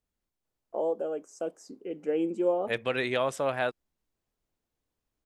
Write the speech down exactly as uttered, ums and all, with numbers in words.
Oh, that like sucks. It drains you off. But he also has